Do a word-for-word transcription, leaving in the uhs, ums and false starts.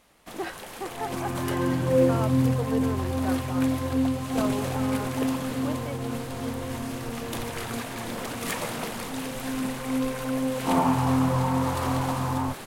uh, people literally start dying. So, uh, with this...